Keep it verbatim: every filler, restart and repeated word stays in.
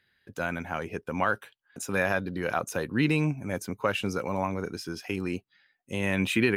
done and how he hit the mark. So they had to do outside reading, and they had some questions that went along with it. This is Haley, and she did